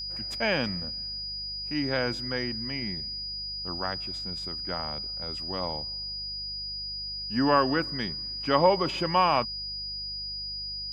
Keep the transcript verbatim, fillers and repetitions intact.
ten, he has made me the righteousness of God as well. You are with me. Jehovah Shammah.